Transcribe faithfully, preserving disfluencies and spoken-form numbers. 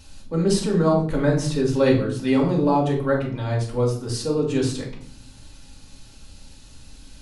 When Mister Mill commenced his labors, the only logic recognized was the syllogistic.